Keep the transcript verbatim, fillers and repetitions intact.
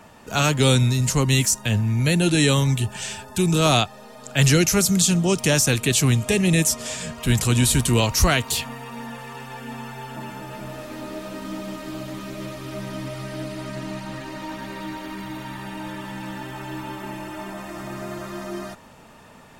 Aragon, Intro Mix, and Menno de Jong. Tundra, enjoy transmission broadcast. I'll catch you in ten minutes to introduce you to our track.